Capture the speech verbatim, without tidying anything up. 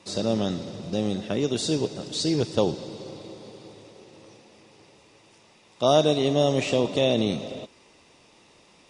سلامة عن دم الحيض يصيب الثوب. قال الإمام الشوكاني